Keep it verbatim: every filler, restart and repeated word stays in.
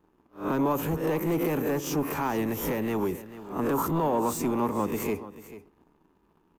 Mae modd rhedeg neu gerdded trwy cae yn y lle newydd, ond ewch nôl os yw'n ormod i chi.